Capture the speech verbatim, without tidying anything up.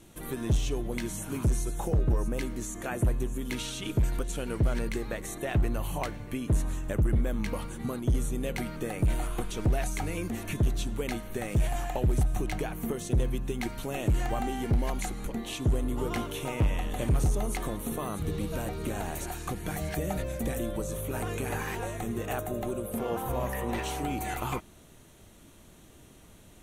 Feeling sure on your sleeves, it's a cold world. Many disguise like they're really sheep, but turn around and they backstab in a heartbeat. And remember, money isn't everything, but your last name can get you anything. Always put God first in everything you plan, while me and mom support you anywhere we can. And my sons confirmed to be bad guys, cause back then, daddy was a flat guy, and the apple wouldn't fall far from the tree. I hope